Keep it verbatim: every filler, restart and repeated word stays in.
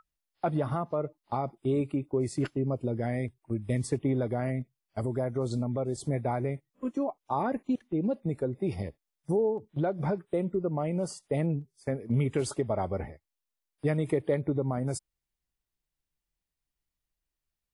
अब यहां पर आप ए की कोई सी कीमत लगाएं, कोई डेंसिटी लगाएं, एवोगाड्रोस नंबर इसमें डालें, तो जो आर की कीमत निकलती है वो लगभग ten to the minus ten metres के बराबर है, यानी कि टेन टू द माइनस